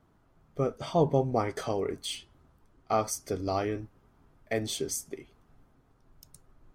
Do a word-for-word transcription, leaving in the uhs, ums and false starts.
"But how about my courage?" asked the Lion, anxiously.